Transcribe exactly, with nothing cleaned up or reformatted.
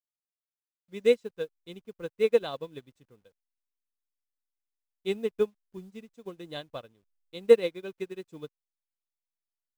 വിദേശത്ത് എനിക്ക് പ്രത്യേക ലാഭം ലഭിച്ചിട്ടുണ്ട്. എന്നിട്ടും പുഞ്ചിരിച്ചുകൊണ്ട് ഞാൻ പറഞ്ഞു, എന്റെ രേഖകൾക്കെതിരെ ചുമ